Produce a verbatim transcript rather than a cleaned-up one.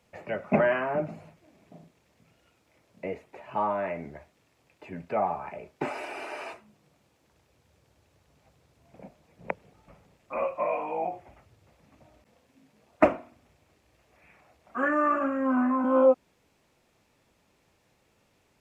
Mister Krabs, it's time to die. Uh-oh.